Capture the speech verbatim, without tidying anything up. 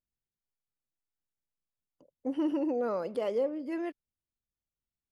No, ya, ya, ya me...